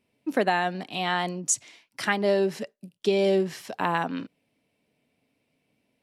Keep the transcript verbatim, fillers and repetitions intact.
for them and kind of give um,